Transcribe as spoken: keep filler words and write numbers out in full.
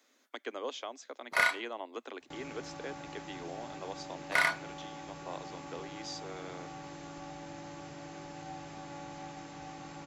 Maar ik heb dan wel chance gehad en ik heb meegedaan aan letterlijk één wedstrijd. Ik heb die gewonnen en dat was van High Energy, van zo'n Belgisch... Uh,